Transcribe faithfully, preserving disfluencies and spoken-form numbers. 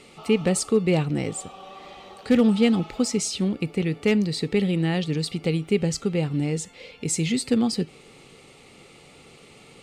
basco-béarnaise. Que l'on vienne en procession était le thème de ce pèlerinage de l'hospitalité basco-béarnaise, et c'est justement ce